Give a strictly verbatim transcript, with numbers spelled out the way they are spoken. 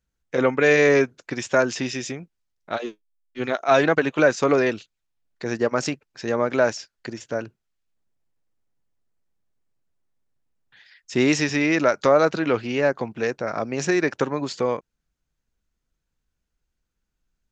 El hombre cristal, sí, sí, sí. Hay una, hay una película de solo de él, que se llama así, se llama Glass, Cristal. Sí, sí, sí, la, toda la trilogía completa. A mí ese director me gustó.